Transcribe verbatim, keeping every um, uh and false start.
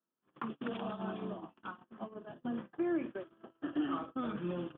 Uh, oh, that was very good.